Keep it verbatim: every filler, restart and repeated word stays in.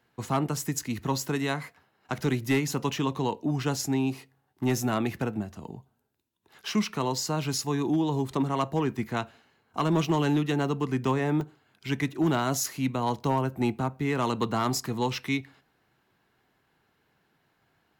vo fantastických prostrediach a ktorých dej sa točil okolo úžasných, neznámych predmetov. Šuškalo sa, že svoju úlohu v tom hrala politika, ale možno len ľudia nadobudli dojem, že keď u nás chýbal toaletný papier alebo dámske vložky,